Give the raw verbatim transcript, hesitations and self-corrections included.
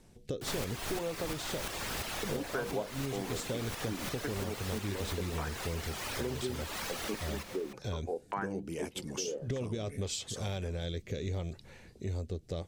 Mutta se on nyt kuunneltavissa Musiikista, eli kokonaan tämä viitasin viimeinen koitettu Dolby Atmos. Dolby Atmos äänenä, eli ihan, ihan tota,